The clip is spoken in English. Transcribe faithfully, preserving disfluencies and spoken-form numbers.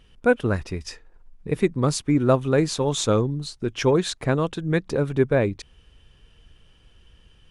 But let it. If it must be Lovelace or Solmes, the choice cannot admit of debate.